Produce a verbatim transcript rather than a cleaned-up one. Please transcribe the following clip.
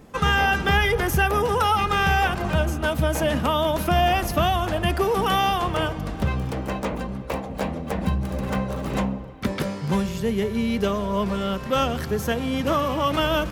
مجده عید آمد، وقت سعید آمد.